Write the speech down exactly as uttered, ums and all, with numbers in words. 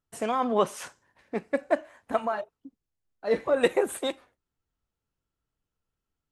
Sendo uma moça. Tá maior. Aí eu olhei assim.